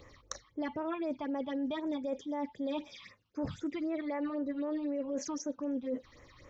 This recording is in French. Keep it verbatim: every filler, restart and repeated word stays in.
La parole est à Madame Bernadette Laclais, pour soutenir l'amendement numéro cent cinquante-deux.